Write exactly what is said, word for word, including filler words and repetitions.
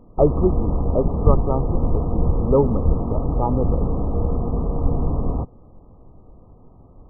ꯑꯩꯈꯣꯏꯒꯤ extra classes ꯑꯁꯤ ꯂꯧ ꯃꯇꯝꯗ ꯀꯥꯟꯅꯕ